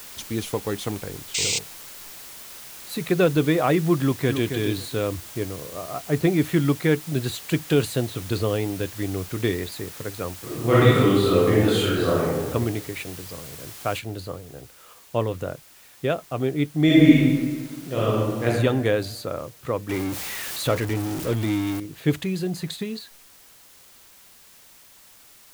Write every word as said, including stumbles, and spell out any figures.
space for quite some time. So. See, Kedar, the way I would look at look it at is, it. Um, you know, I think if you look at the stricter sense of design that we know today, say, for example, verticals of industrial design, communication design, and fashion design, and all of that. Yeah, I mean, it may be um, as young as uh, probably started in early fifties and sixties.